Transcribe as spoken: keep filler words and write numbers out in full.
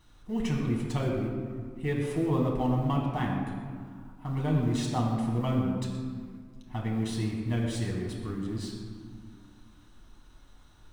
Fortunately for Toby, he had fallen upon a mud bank and was only stunned for the moment, having received no serious bruises.